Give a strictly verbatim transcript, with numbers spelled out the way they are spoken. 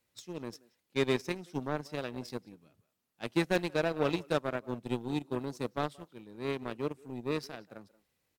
que deseen sumarse a la iniciativa. Aquí está Nicaragua lista para contribuir con ese paso que le dé mayor fluidez al transporte